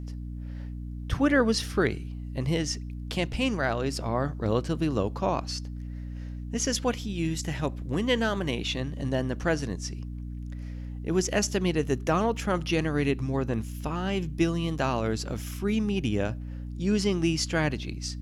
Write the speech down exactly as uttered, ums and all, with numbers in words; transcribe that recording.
Twitter was free, and his campaign rallies are relatively low cost. This is what he used to help win a nomination and then the presidency. It was estimated that Donald Trump generated more than five billion dollars of free media using these strategies.